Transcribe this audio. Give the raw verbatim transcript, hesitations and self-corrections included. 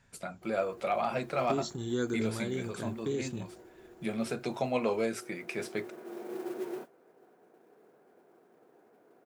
está empleado, trabaja y trabaja y los ingresos son los mismos. Yo no sé tú cómo lo ves, qué, qué expectativas